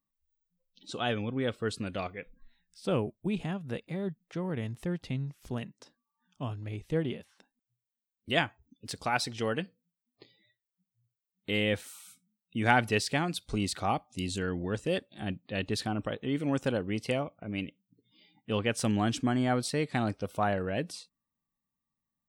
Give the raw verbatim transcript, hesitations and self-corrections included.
So, Ivan, what do we have first in the docket? So, we have the Air Jordan thirteen Flint on May thirtieth. Yeah, it's a classic Jordan. If you have discounts, please cop. These are worth it at, at discounted price. They're even worth it at retail. I mean, you'll get some lunch money, I would say, kind of like the Fire Reds.